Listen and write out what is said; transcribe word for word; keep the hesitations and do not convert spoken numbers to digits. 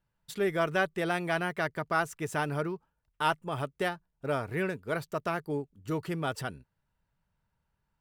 यसले गर्दा तेलङ्गानाका कपास किसानहरू आत्महत्या र ऋणग्रस्तताको जोखिममा छन्।